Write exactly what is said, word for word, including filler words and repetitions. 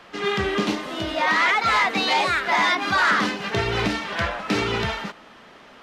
Театр двести два.